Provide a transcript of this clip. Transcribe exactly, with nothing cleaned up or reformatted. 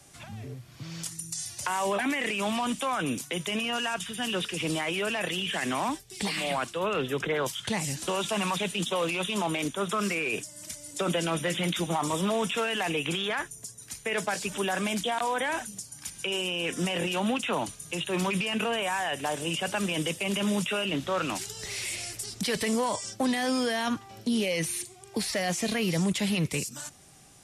Ahora me río un montón. He tenido lapsos en los que se me ha ido la risa, ¿no? Claro. Como a todos, yo creo. Claro. Todos tenemos episodios y momentos donde, donde nos desenchufamos mucho de la alegría, pero particularmente ahora eh, me río mucho. Estoy muy bien rodeada. La risa también depende mucho del entorno. Yo tengo una duda y es, usted hace reír a mucha gente.